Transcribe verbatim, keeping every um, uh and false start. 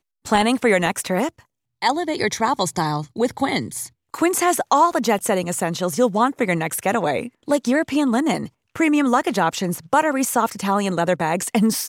Planning for your next trip? Elevate your travel style with Quince. Quince has all the jet-setting essentials you'll want for your next getaway, like European linen, premium luggage options, buttery soft Italian leather bags, and